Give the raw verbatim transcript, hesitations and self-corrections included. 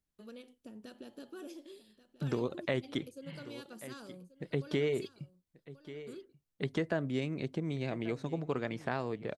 poner tanta plata para, para No, es comer. que, Eso nunca me había pasado. es Por lo menos, que, ¿Mm? es que también, es que mis amigos son como que organizados ya.